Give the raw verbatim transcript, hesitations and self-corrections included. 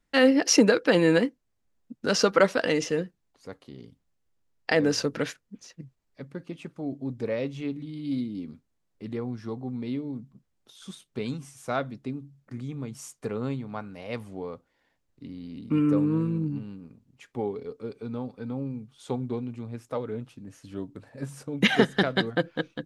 É, assim, depende, né? Da sua preferência. Saquei. É da É, sua preferência. é porque, tipo, o Dread, ele, ele é um jogo meio suspense, sabe? Tem um clima estranho, uma névoa. E então não, Hum, não- tipo, eu, eu eu não, eu não sou um dono de um restaurante nesse jogo, né? Eu sou um pescador.